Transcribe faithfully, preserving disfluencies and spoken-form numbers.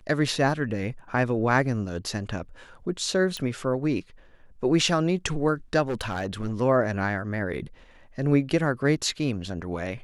Every Saturday I have a wagon load sent up, which serves me for a week, but we shall need to work double tides when Laura and I are married, and we get our great schemes under way.